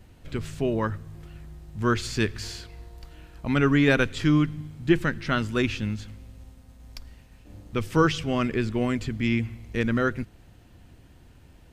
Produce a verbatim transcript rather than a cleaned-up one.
to four, verse six. I'm going to read out of two different translations. The first one is going to be in American.